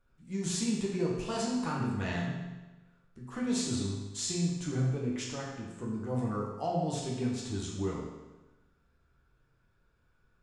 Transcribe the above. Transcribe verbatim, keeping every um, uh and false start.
You seem to be a pleasant kind of man." The criticism seemed to have been extracted from the governor almost against his will.